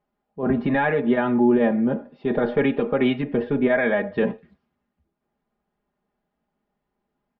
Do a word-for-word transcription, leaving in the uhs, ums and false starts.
Originario di Angoulême, si è trasferito a Parigi per studiare legge.